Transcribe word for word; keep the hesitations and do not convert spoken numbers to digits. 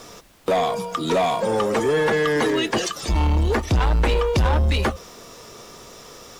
Love, love. Oh, yeah. With the cool, copy, copy.